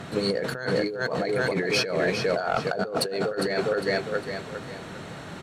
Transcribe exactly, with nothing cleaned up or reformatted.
me a current view of what my computer is showing. Uh, I built a program, program, program, program.